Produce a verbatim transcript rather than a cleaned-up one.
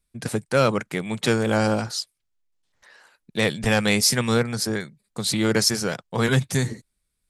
afectada porque muchas de las de de la medicina moderna se consiguió gracias a, obviamente,